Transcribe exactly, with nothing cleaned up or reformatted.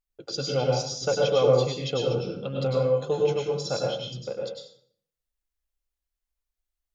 because it addresses the sexuality of children and our cultural perceptions of it.